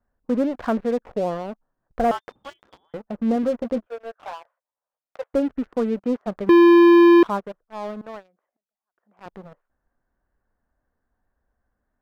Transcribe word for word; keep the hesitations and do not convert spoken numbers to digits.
We didn't come here to quarrel, but I want you, as members of the junior class, to think before you do something that causes all annoyance and happiness.